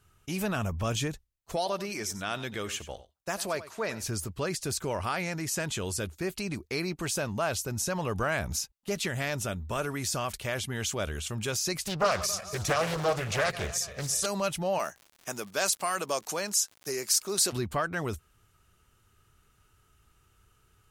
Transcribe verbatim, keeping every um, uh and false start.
Even on a budget, quality is non-negotiable. That's why Quince is the place to score high-end essentials at fifty to eighty percent less than similar brands. Get your hands on buttery soft cashmere sweaters from just sixty bucks, Italian leather jackets, and so much more. And the best part about Quince, they exclusively partner with